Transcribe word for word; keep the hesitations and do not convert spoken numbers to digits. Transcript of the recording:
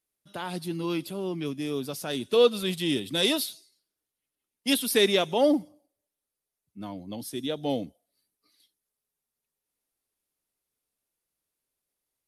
tarde e noite. Oh, meu Deus, açaí, todos os dias, não é isso? Isso seria bom? Não, não seria bom.